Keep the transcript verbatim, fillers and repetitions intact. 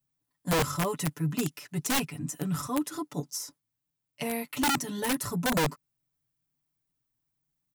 Een groter publiek betekent een grotere pot. Er klinkt een luid gebonk.